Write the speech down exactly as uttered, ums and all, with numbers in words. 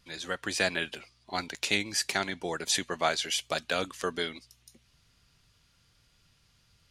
and is represented on the Kings County Board of Supervisors by Doug Verboon.